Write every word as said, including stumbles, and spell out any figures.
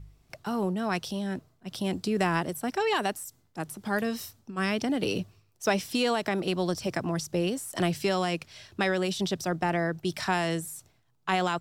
oh no, I can't, I can't do that. It's like, oh yeah, that's, that's a part of my identity. So I feel like I'm able to take up more space, and I feel like my relationships are better because I allow